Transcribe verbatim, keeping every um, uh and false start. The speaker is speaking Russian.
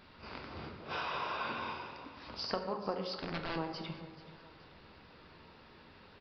собор парижской богоматери.